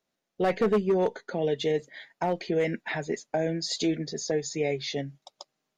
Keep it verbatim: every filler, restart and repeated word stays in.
Like other York colleges, Alcuin has its own student association.